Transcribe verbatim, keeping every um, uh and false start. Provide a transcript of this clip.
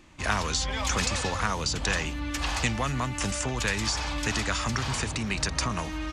hours, twenty-four hours a day. In one month and four days, they dig a one hundred fifty meter tunnel.